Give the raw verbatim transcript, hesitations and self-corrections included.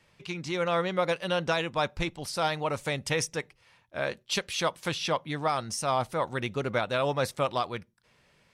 speaking to you, and I remember I got inundated by people saying what a fantastic uh, chip shop, fish shop you run. So I felt really good about that. I almost felt like we'd